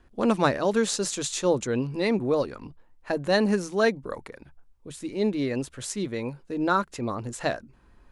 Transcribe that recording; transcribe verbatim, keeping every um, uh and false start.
One of my elder sister's children, named William, had then his leg broken, which the Indians perceiving, they knocked him on his head.